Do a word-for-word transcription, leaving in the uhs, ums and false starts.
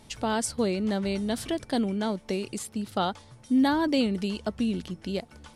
ਪਾਸ ਹੋਏ ਨਵੇਂ ਨਫ਼ਰਤ ਕਾਨੂੰਨਾਂ ਉੱਤੇ ਇਸਤੀਫਾ ਨਾ ਦੇਣ ਦੀ ਅਪੀਲ ਕੀਤੀ ਹੈ।